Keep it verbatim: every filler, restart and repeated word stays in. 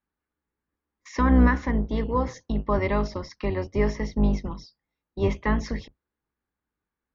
Son más antiguos y poderosos que los dioses mismos, y están sujetos